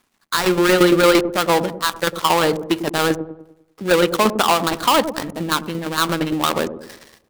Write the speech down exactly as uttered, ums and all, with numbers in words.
I really, really struggled after college because I was really close to all of my college friends, and not being around them anymore was